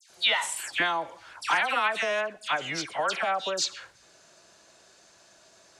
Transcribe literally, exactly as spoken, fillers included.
Yes. Now, I have an iPad, I've used our tablets.